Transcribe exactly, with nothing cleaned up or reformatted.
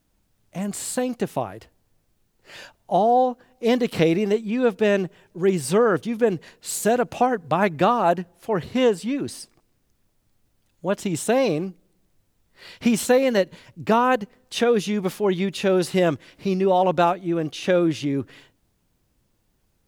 and sanctified. All indicating that you have been reserved. You've been set apart by God for His use. What's He saying? He's saying that God chose you before you chose Him. He knew all about you and chose you